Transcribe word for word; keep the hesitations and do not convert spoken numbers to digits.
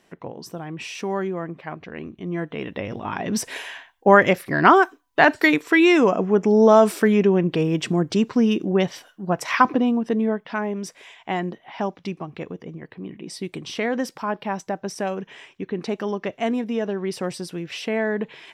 obstacles that I'm sure you're encountering in your day-to-day lives. Or if you're not, that's great for you. I would love for you to engage more deeply with what's happening with the New York Times and help debunk it within your community. So you can share this podcast episode. You can take a look at any of the other resources we've shared.